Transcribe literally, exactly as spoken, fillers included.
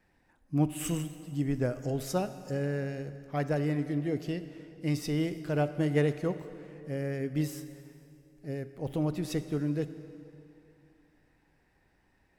Mutsuz gibi de olsa e, Haydar Yenigün diyor ki enseyi karartmaya gerek yok. E, biz e, otomotiv sektöründe